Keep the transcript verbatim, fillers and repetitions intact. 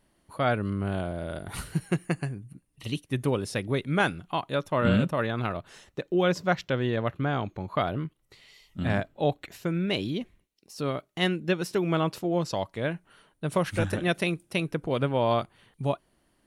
skärm uh, riktigt dålig segway. Men ja, jag tar, mm. jag tar det igen här då. Det årets värsta vi har varit med om på en skärm. Mm. Uh, och för mig så en, det stod mellan två saker. Den första t- jag tänk, tänkte på det var vad